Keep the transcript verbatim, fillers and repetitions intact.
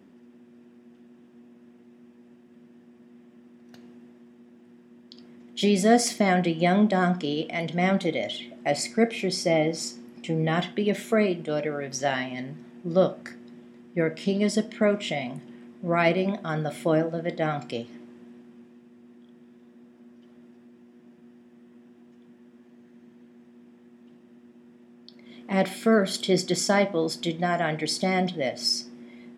Jesus found a young donkey and mounted it, as Scripture says, "Do not be afraid, daughter of Zion. Look, your king is approaching, riding on the foal of a donkey." At first, his disciples did not understand this.